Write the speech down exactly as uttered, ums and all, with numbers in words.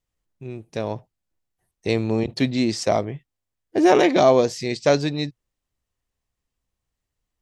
Então, tem muito disso, sabe? Mas é legal, assim, os Estados Unidos.